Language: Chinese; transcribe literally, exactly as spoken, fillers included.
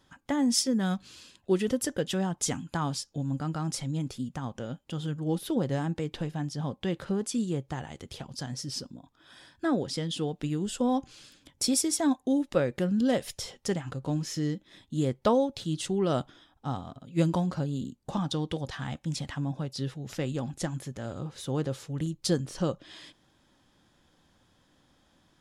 但是呢我觉得这个就要讲到我们刚刚前面提到的，就是罗素韦德案被推翻之后对科技业带来的挑战是什么。那我先说，比如说其实像 Uber 跟 Lyft 这两个公司也都提出了呃，员工可以跨州堕胎，并且他们会支付费用这样子的所谓的福利政策。